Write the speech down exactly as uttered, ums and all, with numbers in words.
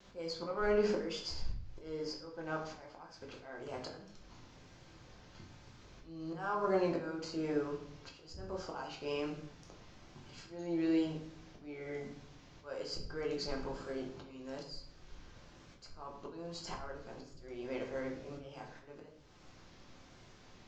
Okay, so what we're going to do first is open up Firefox, which I already have done. Now we're going to go to a simple Flash game. It's really, really weird, but it's a great example for doing this. It's called Bloons Tower Defense three. You may have heard, you may have heard of it.